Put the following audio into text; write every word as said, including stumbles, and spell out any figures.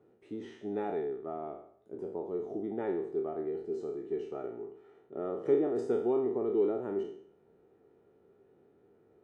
پیش نره و اتفاقای خوبی نیفته برای اقتصاد کشورمون. خیلی هم استقبال میکنه دولت همیشه